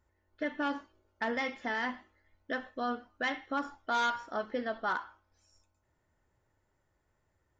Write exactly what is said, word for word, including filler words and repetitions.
Compose a letter, look for red postbox or P O box.